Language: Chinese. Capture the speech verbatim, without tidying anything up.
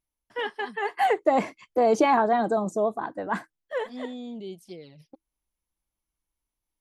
对对，现在好像有这种说法，对吧？嗯，理解。